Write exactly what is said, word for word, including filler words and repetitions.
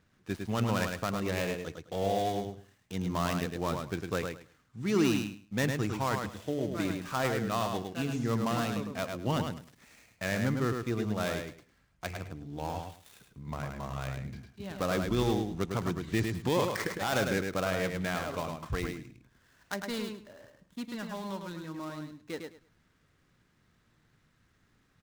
this one moment I finally had it like all in mind at once, but it's like really mentally hard to hold the entire novel in your mind at once. And I remember feeling like I have lost my mind, yeah. but I will recover this book out of it, but I have now gone crazy. I think uh, keeping a whole novel in your mind gets